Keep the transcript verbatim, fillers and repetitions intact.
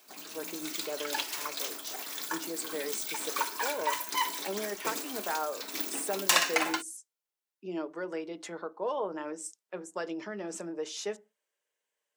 working together in a package, and she has a very specific goal. And we were talking about some of the things, you know, related to her goal, and I was I was letting her know some of the shift